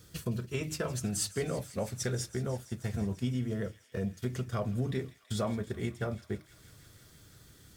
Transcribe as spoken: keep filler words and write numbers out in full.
von der E T H, wir sind ein Spin-off, ein offizielles Spin-off. Die Technologie, die wir entwickelt haben, wurde zusammen mit der E T H entwickelt.